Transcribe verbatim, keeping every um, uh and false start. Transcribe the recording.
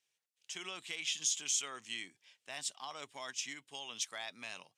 Two locations to serve you. That's Auto Parts U-Pull and Scrap Metal.